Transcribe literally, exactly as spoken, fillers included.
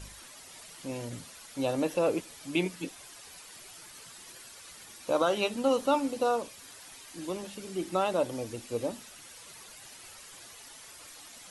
Hmm. Yani mesela üç, bin, ya ben yerinde olsam bir daha bunu bir şekilde ikna ederdim evdekileri.